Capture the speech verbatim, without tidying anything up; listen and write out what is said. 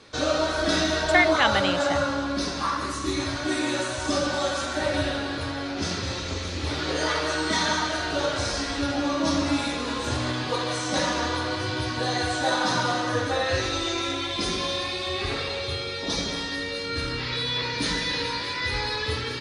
Turn combination.